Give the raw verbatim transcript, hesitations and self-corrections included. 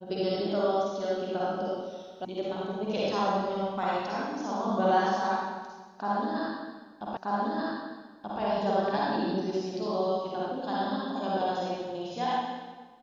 Beda gitu loh skill kita untuk di depan publik, kayak cara menyampaikan sama bahasa, karena apa karena apa yang zaman kan di Inggris gitu loh, kita pun karena pakai bahasa Indonesia